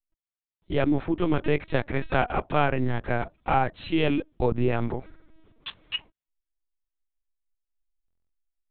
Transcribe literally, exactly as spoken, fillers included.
Yamo futo matek chakre sa apar nyaka achiel odhiambo.